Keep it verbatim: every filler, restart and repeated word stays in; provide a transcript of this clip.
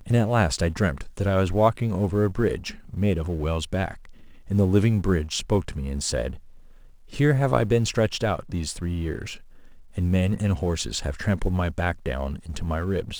And at last I dreamt that I was walking over a bridge made of a whale's back, and the living bridge spoke to me and said, "Here have I been stretched out these three years, and men and horses have trampled my back down into my ribs.